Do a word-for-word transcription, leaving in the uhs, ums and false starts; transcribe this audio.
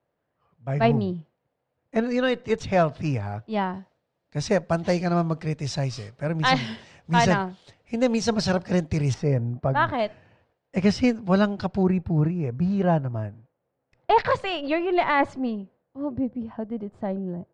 By, By me. And you know, it, it's healthy, ha? Yeah. Kasi pantay ka naman mag-criticize eh. Pero minsan, Ay, minsan, ano? Hindi, minsan masarap ka rin tirisin. Pag, Bakit? Eh kasi walang kapuri-puri eh. Bihira naman. Eh kasi, you're gonna ask me, oh baby, how did it sound like?